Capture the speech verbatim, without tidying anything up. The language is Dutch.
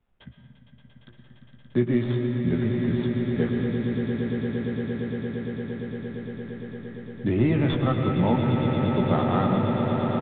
Dit is de Heere sprak tot Mozes tot haar aan.